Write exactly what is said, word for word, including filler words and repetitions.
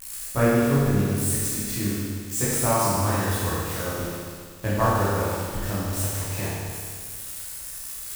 By the opening of sixty-two, six thousand miners were in Caribou, and Barkerville had become the central camp.